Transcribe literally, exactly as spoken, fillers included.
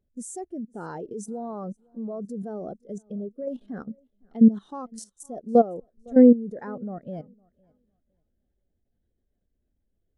The second thigh is long and well developed as in a greyhound, and the hocks set low, turning neither out nor in.